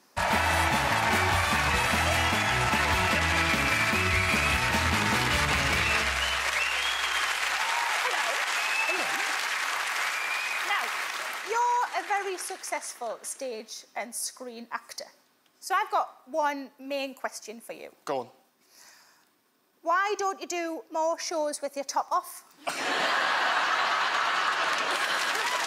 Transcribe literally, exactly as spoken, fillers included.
Very successful stage and screen actor. So I've got one main question for you. Go on. Why don't you do more shows with your top off?